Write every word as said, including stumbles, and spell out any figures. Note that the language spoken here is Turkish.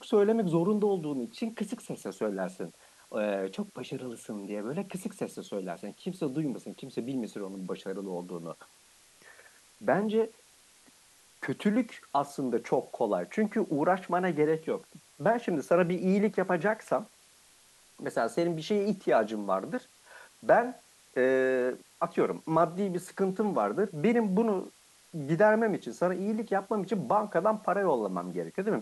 söylemek zorunda olduğun için kısık sesle söylersin. Eee, çok başarılısın diye böyle kısık sesle söylersin. Kimse duymasın, kimse bilmesin onun başarılı olduğunu. Bence kötülük aslında çok kolay. Çünkü uğraşmana gerek yok. Ben şimdi sana bir iyilik yapacaksam, mesela senin bir şeye ihtiyacın vardır. Ben e, atıyorum maddi bir sıkıntım vardır. Benim bunu gidermem için, sana iyilik yapmam için bankadan para yollamam gerekiyor değil mi?